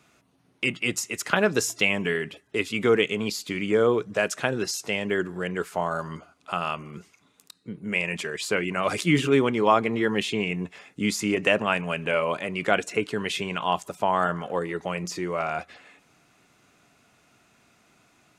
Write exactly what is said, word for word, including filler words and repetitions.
it, it's it's kind of the standard. If you go to any studio, that's kind of the standard render farm um, manager. So, you know, like usually when you log into your machine, you see a deadline window and you got to take your machine off the farm, or you're going to uh,